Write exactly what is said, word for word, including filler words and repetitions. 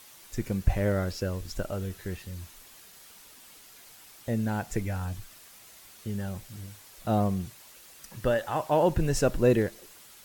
to compare ourselves to other Christians and not to God, you know. Mm-hmm. Um, but I'll, I'll open this up later.